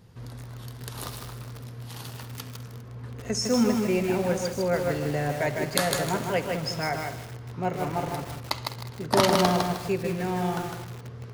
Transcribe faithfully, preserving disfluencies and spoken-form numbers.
تحسون مثلي أول أسبوع بعد إجازة مرة يكون صعب، مرة مرة القومة وترتيب النوم